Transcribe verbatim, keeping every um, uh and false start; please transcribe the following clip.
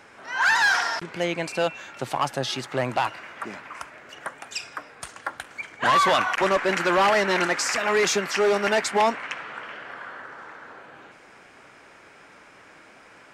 You play against her, the faster she's playing back. Yeah. Nice one. One up into the rally and then an acceleration through on the next one.